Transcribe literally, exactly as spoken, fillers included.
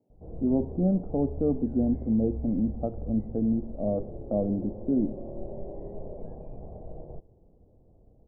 European culture began to make an impact on Chinese art starting this period.